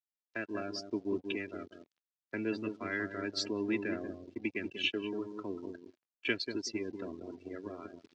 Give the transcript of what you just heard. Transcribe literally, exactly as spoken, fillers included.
At last the wood gave out, and as the fire died slowly down, he began to shiver with cold, just as he had done when he arrived.